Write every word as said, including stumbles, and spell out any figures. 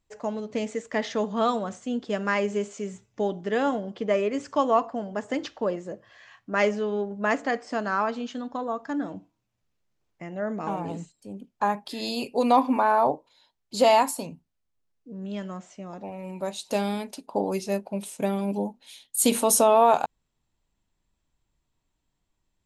como tem esses cachorrão, assim, que é mais esses podrão, que daí eles colocam bastante coisa. Mas o mais tradicional a gente não coloca, não. É normal Ah, mesmo. entendi. Aqui o normal já é assim, Minha Nossa Senhora. com bastante coisa, com frango. Se for só